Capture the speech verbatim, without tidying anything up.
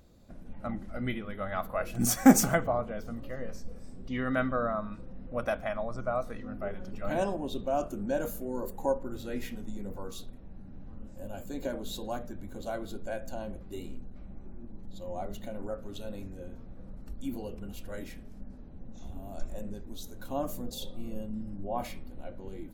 I'm immediately going off questions, so I apologize, but I'm curious. Do you remember um, what that panel was about that you were invited to join? The panel was about the metaphor of corporatization of the university. And I think I was selected because I was at that time a dean. So I was kind of representing the evil administration. Uh, and it was the conference in Washington, I believe.